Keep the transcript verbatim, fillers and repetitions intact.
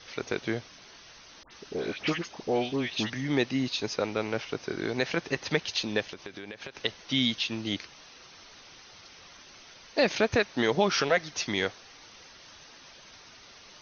nefret ediyor. Ee, çocuk olduğu için, büyümediği için senden nefret ediyor. Nefret etmek için nefret ediyor. Nefret ettiği için değil. Nefret etmiyor. Hoşuna gitmiyor.